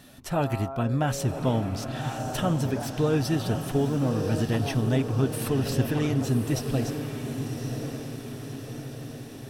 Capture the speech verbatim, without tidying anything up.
Targeted by massive bombs. Tons of explosives had fallen on a residential neighborhood full of civilians and displaced.